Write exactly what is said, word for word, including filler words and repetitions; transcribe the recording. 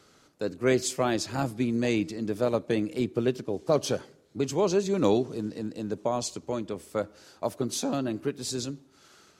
that great strides have been made in developing a political culture, which was, as you know, in, in, in the past a point of, uh, of concern and criticism.